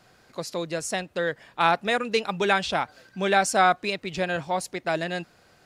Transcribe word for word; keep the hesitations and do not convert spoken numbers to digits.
Custodial Center at mayroon ding ambulansya mula sa P N P General Hospital na